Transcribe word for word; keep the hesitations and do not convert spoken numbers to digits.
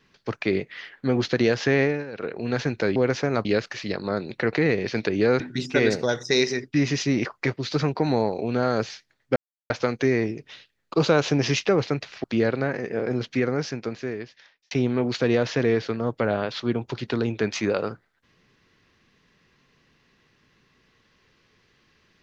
porque me gustaría hacer una sentadilla de fuerza en las vías que se llaman, creo que sentadillas Pistol que, Squad, sí, sí. sí, sí, sí, que justo son como unas bastante, o sea, se necesita bastante fu- pierna, eh, en las piernas, entonces sí, me gustaría hacer eso, ¿no? Para subir un poquito la intensidad.